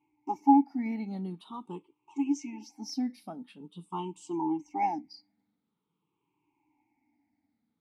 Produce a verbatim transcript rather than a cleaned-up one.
Before creating a new topic, please use the search function to find similar threads.